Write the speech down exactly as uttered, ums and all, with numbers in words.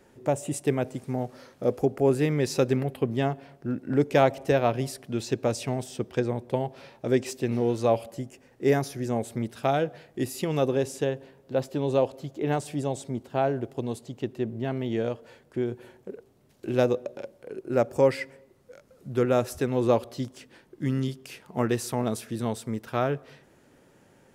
Pas systématiquement euh, proposé, mais ça démontre bien le, le caractère à risque de ces patients se présentant avec sténose aortique et insuffisance mitrale. Et si on adressait la sténose aortique et l'insuffisance mitrale, le pronostic était bien meilleur que l'approche de la sténose aortique unique en laissant l'insuffisance mitrale.